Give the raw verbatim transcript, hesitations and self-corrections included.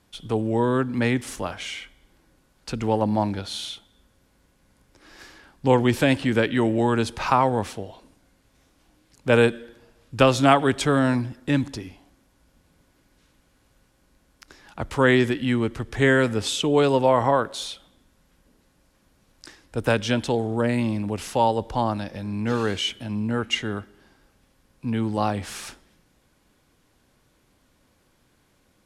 the Word made flesh to dwell among us. Lord, we thank you that your word is powerful, that it does not return empty. I pray that you would prepare the soil of our hearts, that that gentle rain would fall upon it and nourish and nurture new life.